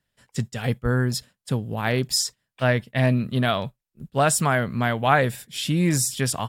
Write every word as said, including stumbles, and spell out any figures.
to diapers to wipes. Like, and you know, bless my my wife, she's just a